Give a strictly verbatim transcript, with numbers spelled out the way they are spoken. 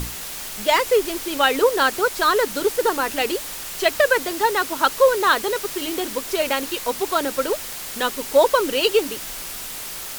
Gas agency వాళ్ళు నాతో చాలా దురుసుగా మాట్లాడి, చట్టబద్ధంగా నాకు హక్కు ఉన్న అదనపు సిలిండర్ బుక్ చేయడానికి ఒప్పుకోనప్పుడు నాకు కోపం రేగింది.